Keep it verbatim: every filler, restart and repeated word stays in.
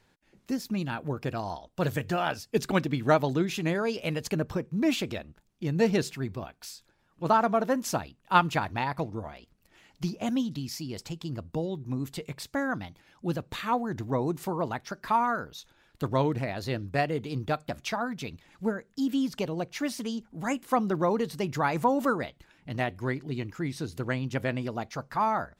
This may not work at all, but if it does, it's going to be revolutionary, and it's going to put Michigan in the history books. With Automotive Insight, I'm John McElroy. The M E D C is taking a bold move to experiment with a powered road for electric cars. The road has embedded inductive charging, where E Vs get electricity right from the road as they drive over it, and that greatly increases the range of any electric car.